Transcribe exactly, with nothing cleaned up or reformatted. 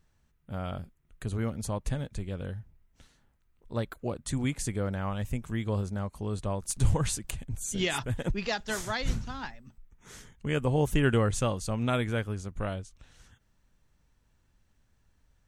because uh, we went and saw Tenet together, like, what, two weeks ago now, and I think Regal has now closed all its doors again since Yeah, then. We got there right in time. We had the whole theater to ourselves, so I'm not exactly surprised.